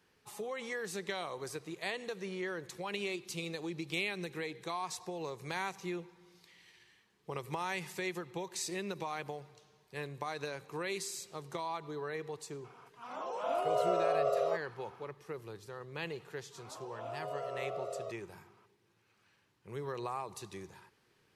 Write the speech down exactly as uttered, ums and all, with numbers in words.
Four years ago, it was at the end of the year in twenty eighteen that we began the great Gospel of Matthew, one of my favorite books in the Bible. And by the grace of God, we were able to go through that entire book. What a privilege. There are many Christians who are never enabled to do that. And we were allowed to do that.